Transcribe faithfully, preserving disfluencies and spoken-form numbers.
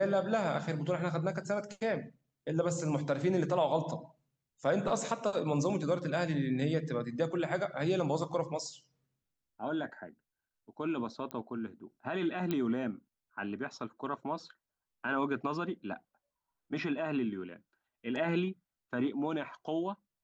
اللي قبلها اخر بطوله احنا خدناها كانت سنه كام؟ الا بس المحترفين اللي طلعوا غلطه. فانت اصلا حتى منظومه اداره الاهلي ان هي تبقى تديها كل حاجه هي اللي مبوظه الكوره في مصر. هقول لك حاجه بكل بساطه وكل هدوء، هل الاهلي يلام على اللي بيحصل في الكوره في مصر؟ انا وجهه نظري لا، مش الاهلي اللي يلام. الاهلي فريق منح قوه